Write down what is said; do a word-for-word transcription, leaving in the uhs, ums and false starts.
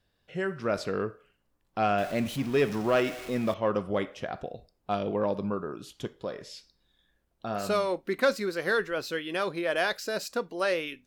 hairdresser, uh, and he lived right in the heart of Whitechapel, uh, where all the murders took place. Um, so, because he was a hairdresser, you know, he had access to blades.